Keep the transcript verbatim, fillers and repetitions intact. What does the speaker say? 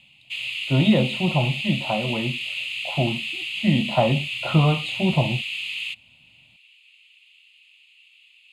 隔叶粗筒苣苔为苦苣苔科粗筒